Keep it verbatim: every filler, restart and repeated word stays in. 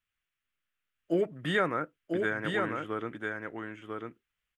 O bir yana, bir de O yani bir yana oyuncuların bir de yani oyuncuların